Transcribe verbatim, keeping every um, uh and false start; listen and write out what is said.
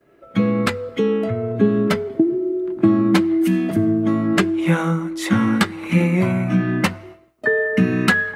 여전히